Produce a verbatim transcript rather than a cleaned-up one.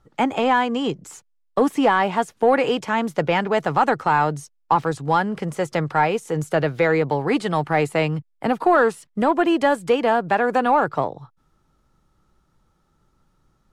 and A I needs. O C I has four to eight times the bandwidth of other clouds, offers one consistent price instead of variable regional pricing, and of course, nobody does data better than Oracle.